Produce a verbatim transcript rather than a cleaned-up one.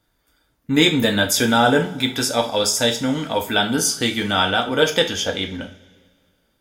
Neben den nationalen gibt es auch Auszeichnungen auf Landes-, regionaler oder städtischer Ebene.